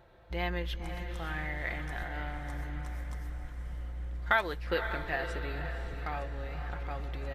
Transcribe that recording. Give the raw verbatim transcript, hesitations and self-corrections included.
damage multiplier and um, probably clip capacity. Probably, I'll probably do that.